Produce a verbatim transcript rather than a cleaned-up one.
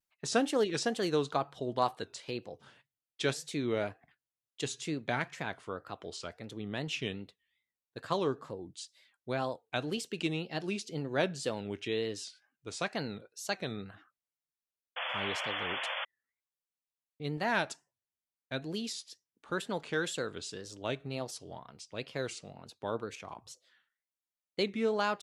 Essentially, essentially, those got pulled off the table. Just to uh, just to backtrack for a couple seconds, we mentioned the color codes. Well, at least beginning, at least in red zone, which is the second second highest alert. In that, at least personal care services like nail salons, like hair salons, barber shops, they'd be allowed